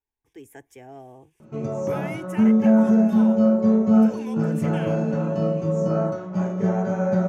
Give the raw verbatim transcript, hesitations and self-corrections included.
도 있었죠. 어이, 잘했다. 먹고 지나.